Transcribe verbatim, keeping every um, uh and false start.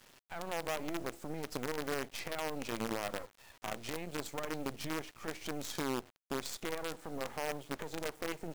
I don't know about you, but for me it's a very, very challenging letter. Uh, James is writing to Jewish Christians who were scattered from their homes because of their faith in